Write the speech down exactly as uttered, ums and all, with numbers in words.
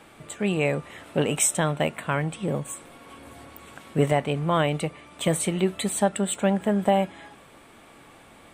trio will extend their current deals. With that in mind, Chelsea look to start to strengthen their